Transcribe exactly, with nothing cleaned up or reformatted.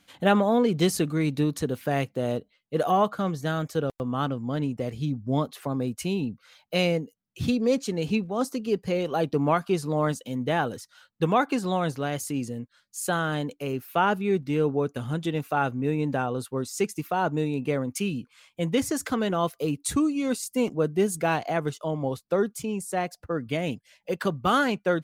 And I'm only disagree due to the fact that it all comes down to the amount of money that he wants from a team. And he mentioned it. He wants to get paid like DeMarcus Lawrence in Dallas. DeMarcus Lawrence last season signed a five-year deal worth one hundred five million dollars, worth sixty-five million dollars guaranteed. And this is coming off a two-year stint where this guy averaged almost thirteen sacks per game, a combined thirteen